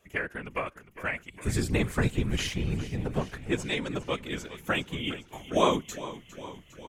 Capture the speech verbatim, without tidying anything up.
the character in the book, Frankie. Is his name Frankie Machine in the book? His name in the book is Frankie, quote,